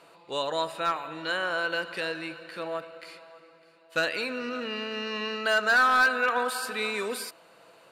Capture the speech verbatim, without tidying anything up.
ورفعنا لك ذكرك فإن مع العسر يسرا